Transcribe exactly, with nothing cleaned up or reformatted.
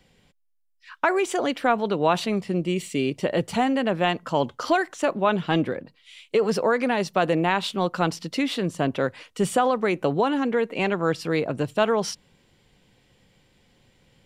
I recently traveled to Washington, D C to attend an event called Clerks at one hundred. It was organized by the National Constitution Center to celebrate the one hundredth anniversary of the federal